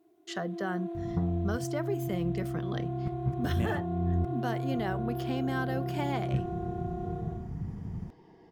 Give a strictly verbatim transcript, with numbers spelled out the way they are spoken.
I'd done most everything differently. But, yeah. but, you know, we came out okay.